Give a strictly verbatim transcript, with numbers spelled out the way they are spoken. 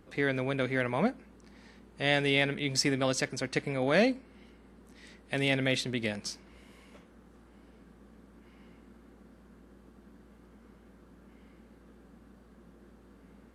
appear in the window here in a moment. And the anim you can see the milliseconds are ticking away, and the animation begins.